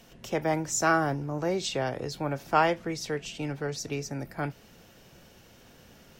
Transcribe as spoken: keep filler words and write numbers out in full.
Kebangsaan, Malaysia is one of five research universities in the country.